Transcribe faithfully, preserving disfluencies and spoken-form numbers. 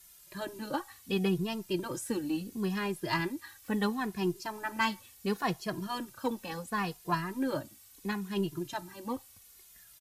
hơn nữa để đẩy nhanh tiến độ xử lý mười hai dự án, phấn đấu hoàn thành trong năm nay, nếu phải chậm hơn không kéo dài quá nửa năm hai nghìn không trăm hai mươi mốt.